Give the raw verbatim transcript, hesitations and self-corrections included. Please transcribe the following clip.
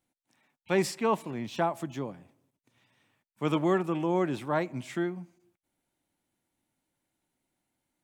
Play skillfully and shout for joy. For the word of the Lord is right and true.